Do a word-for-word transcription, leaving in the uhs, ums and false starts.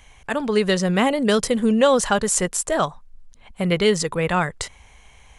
I don't believe there's a man in Milton who knows how to sit still. And it is a great art.